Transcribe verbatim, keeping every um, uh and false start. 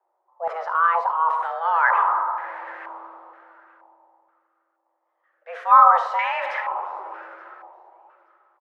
with his eyes off the Lord. Before we're saved,